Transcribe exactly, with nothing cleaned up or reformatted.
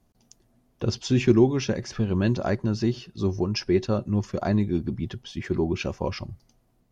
Das psychologische Experiment eigne sich, so Wundt später, nur für einige Gebiete psychologischer Forschung.